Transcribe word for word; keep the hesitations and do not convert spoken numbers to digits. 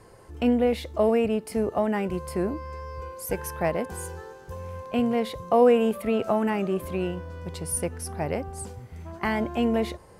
English oh eighty-two oh ninety-two, six credits. English oh eighty-three oh ninety-three, which is six credits. And English